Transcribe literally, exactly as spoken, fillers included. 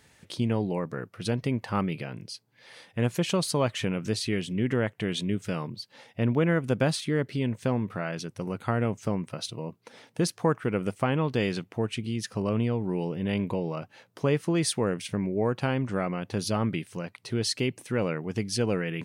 Kino Lorber, presenting Tommy Guns, an official selection of this year's New Directors' New Films, and winner of the Best European Film Prize at the Locarno Film Festival. This portrait of the final days of Portuguese colonial rule in Angola playfully swerves from wartime drama to zombie flick to escape thriller with exhilarating